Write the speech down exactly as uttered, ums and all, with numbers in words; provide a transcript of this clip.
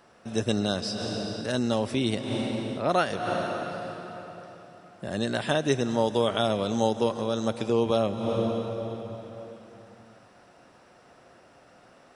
يحدث الناس لأنه فيه غرائب، يعني الأحاديث الموضوعة والموضوع والمكذوبة